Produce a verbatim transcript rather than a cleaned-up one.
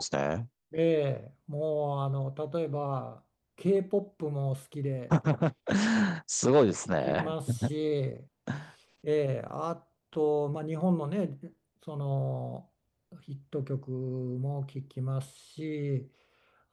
ですね。ええ、もうあの例えば K-ケーポップ も好きですごいです聞きね。ますし、ええ、あと、まあ、日本のね、そのヒット曲も聞きますし、